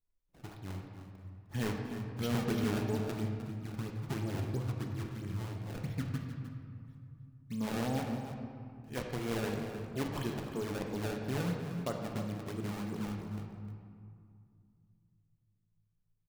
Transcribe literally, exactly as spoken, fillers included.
Hej, veľmi pekne bolo. No, ja požiadam, určite to iba pozrite, tak na to nepozriem.